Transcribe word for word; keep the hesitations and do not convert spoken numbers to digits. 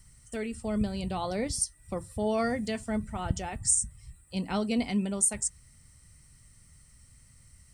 thirty-four million dollars for four different projects in Elgin and Middlesex